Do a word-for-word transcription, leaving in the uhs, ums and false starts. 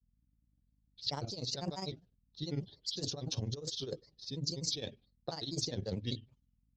辖境相当于今四川崇州市新津县大邑县等地。